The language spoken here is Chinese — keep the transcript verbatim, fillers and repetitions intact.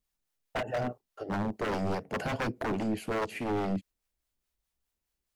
大家可能对也不太会鼓励说去